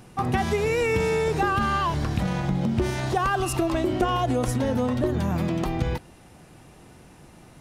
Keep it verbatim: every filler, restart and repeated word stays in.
Que diga, ya los comentarios le doy de lado.